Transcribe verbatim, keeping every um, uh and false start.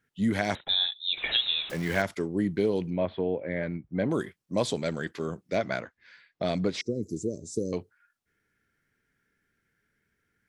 you have to, and you have to rebuild muscle and memory, muscle memory for that matter, um, but strength as well. So